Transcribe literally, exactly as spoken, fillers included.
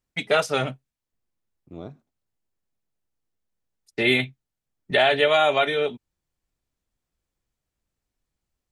Mi casa, Ouais. sí, ya lleva varios,